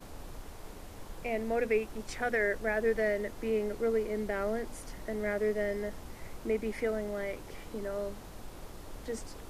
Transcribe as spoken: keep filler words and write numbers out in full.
and motivate each other rather than being really imbalanced, and rather than maybe feeling like, you know, just